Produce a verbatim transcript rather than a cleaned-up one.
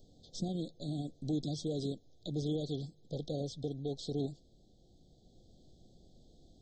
С нами э, будет на связи обозреватель портала спортбокс точка ру